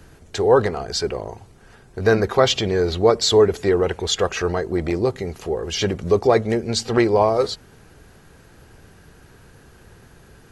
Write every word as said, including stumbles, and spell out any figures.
to organize it all. And then the question is, what sort of theoretical structure might we be looking for? Should it look like Newton's three laws?